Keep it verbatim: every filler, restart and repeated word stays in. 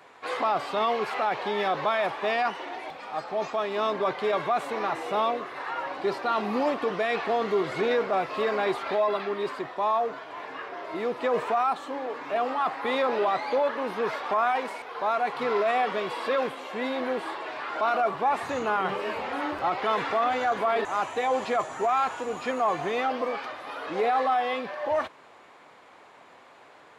A ação está aqui em Abaeté, acompanhando aqui a vacinação, que está muito bem conduzida aqui na Escola Municipal. E o que eu faço é um apelo a todos os pais para que levem seus filhos para vacinar. A campanha vai até o dia quatro de novembro e ela é importante.